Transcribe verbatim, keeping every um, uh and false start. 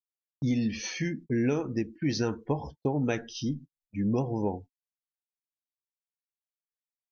Il fut l'un des plus importants maquis du Morvan.